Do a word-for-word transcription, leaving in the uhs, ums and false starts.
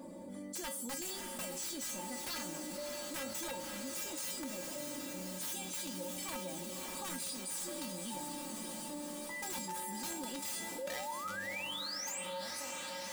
这福音本是神的大能，要救一切信的人，先是犹太人，后是希利尼人。不以福音为耻，保罗在